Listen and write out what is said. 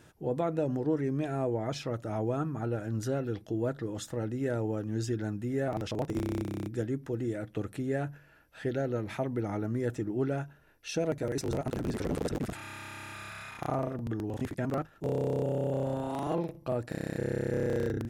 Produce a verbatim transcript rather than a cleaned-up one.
وبعد مرور مئة وعشرة أعوام على إنزال القوات الأسترالية ونيوزيلندية على شواطئ غاليبولي التركية خلال الحرب العالمية الأولى، شارك رئيس الوزراء في الحرب الوطنية في كامبرا وألقى